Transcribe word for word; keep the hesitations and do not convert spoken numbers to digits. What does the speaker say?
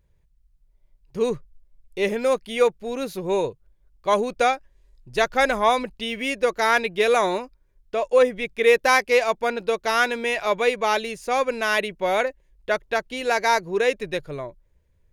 धुः, एहनो कियो पुरुष हो, कहू तऽ जखन हम टीवी दोकान गेलहुँ तऽ ओहि विक्रेताकेँ अपन दोकानमे अबैवाली सभ नारि पर टकटकी लगा घुरैत देखलहुँ।